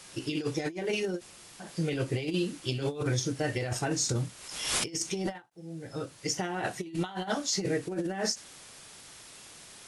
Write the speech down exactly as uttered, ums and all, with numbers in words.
y lo que había leído me lo creí y luego resulta que era falso, es que era un, estaba filmada, si recuerdas,